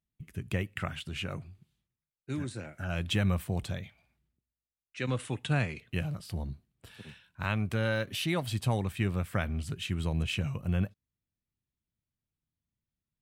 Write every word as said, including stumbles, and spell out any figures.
that gate crashed the show. Who was that? Uh, Gemma Forte. Gemma Forte? Yeah, that's the one. And uh, she obviously told a few of her friends that she was on the show, and then